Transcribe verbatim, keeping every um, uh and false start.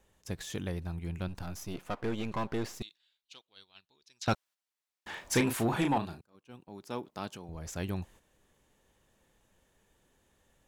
直雪梨能源論壇時發表演講表示，作為環保政策，政府希望能夠將澳洲打造為使用